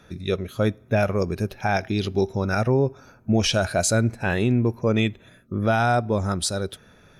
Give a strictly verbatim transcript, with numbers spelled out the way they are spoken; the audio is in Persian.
یا میخواید در رابطه تغییر بکنه رو مشخصاً تعیین بکنید و با همسرتون